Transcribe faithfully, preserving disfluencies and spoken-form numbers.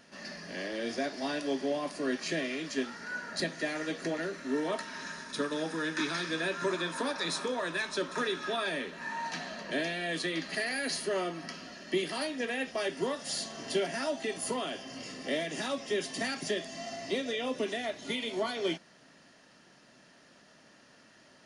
As that line will go off for a change and tip down in the corner. Rua, turnover in behind the net, put it in front, they score, and that's a pretty play. As a pass from behind the net by Brooks to Houck in front. And Houck just taps it in the open net, beating Riley.